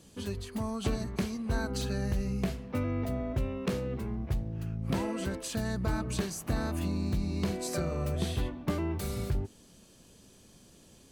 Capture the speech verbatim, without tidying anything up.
Żyć może inaczej, może trzeba przestawić coś.